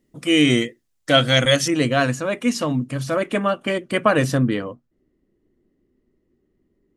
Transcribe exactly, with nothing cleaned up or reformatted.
que, que acarreas ilegales. ¿Sabes qué son? ¿Qué- ¿Sabes qué más qué, qué parecen, viejo?